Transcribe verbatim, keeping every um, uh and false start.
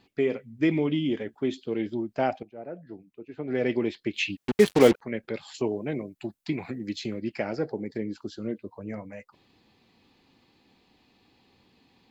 per demolire questo risultato già raggiunto ci sono delle regole specifiche. Solo alcune persone, non tutti, non il vicino di casa, può mettere in discussione il tuo cognome. Ecco.